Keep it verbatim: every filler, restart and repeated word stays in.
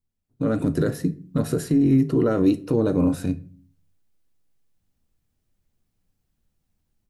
No la encontré así. No sé si tú la has visto o la conoces.